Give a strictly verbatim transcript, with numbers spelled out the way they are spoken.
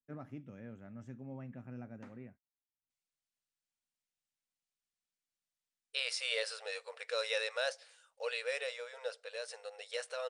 Es bajito, ¿eh? O sea, no sé cómo va a encajar en la categoría. Y sí, eso es medio complicado. Y además, Oliveira yo vi unas peleas en donde ya estaban